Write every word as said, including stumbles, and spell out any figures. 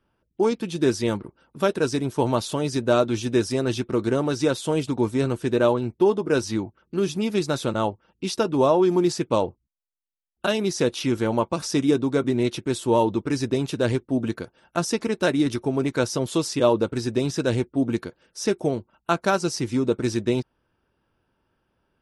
oito de dezembro, vai trazer informações e dados de dezenas de programas e ações do governo federal em todo o Brasil, nos níveis nacional, estadual e municipal. A iniciativa é uma parceria do Gabinete Pessoal do Presidente da República, a Secretaria de Comunicação Social da Presidência da República, SECOM, a Casa Civil da Presidência,